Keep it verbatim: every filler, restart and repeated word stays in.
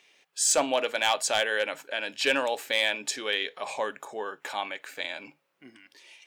somewhat of an outsider and a, and a general fan to a, a hardcore comic fan. Mm-hmm.